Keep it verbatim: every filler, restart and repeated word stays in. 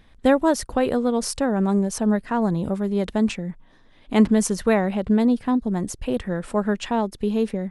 There was quite a little stir among the summer colony over the adventure, and Missus Ware had many compliments paid her for her child's behavior.